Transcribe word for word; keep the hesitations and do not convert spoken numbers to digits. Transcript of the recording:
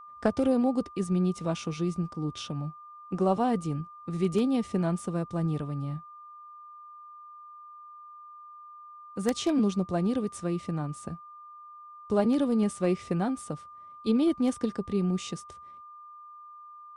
которые могут изменить вашу жизнь к лучшему. Глава один. Введение в финансовое планирование. Зачем нужно планировать свои финансы? Планирование своих финансов имеет несколько преимуществ